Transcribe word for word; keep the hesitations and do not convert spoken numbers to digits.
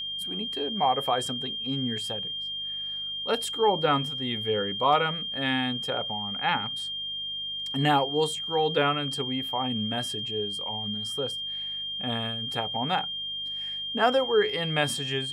So we need to modify something in your settings. Let's scroll down to the very bottom and tap on apps. Now we'll scroll down until we find messages on this list and tap on that. Now that we're in messages,